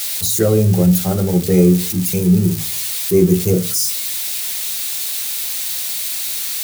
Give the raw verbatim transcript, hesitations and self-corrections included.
Australian Guantanamo Bay detainee David Hicks.